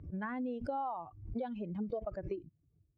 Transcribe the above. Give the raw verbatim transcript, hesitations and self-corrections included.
หน้านี้ก็ยังเห็นทำตัวปกติ